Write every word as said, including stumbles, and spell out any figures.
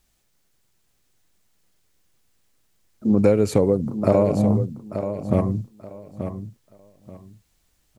مدرس هو برضه اه اه اه اه اه